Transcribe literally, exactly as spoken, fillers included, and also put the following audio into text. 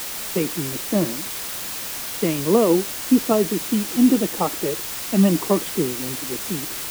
facing the stern. Staying low, he slides his feet into the cockpit and then corkscrews into the seat.